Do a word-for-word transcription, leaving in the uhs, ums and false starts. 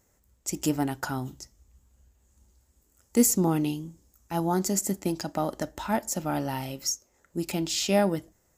to give an account. This morning, I want us to think about the parts of our lives we can share with